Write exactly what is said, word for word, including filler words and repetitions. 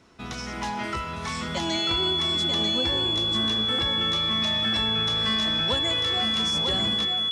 in the usual way. And when it was done,